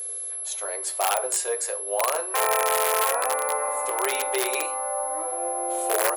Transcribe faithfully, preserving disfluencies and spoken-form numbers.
Strings five and six at one, three B, four